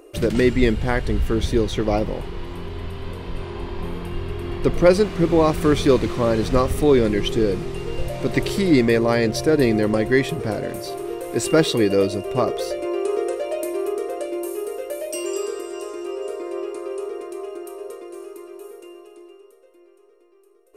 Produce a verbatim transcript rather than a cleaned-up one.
that may be impacting fur seal survival. The present Pribilof fur seal decline is not fully understood, but the key may lie in studying their migration patterns, especially those of pups.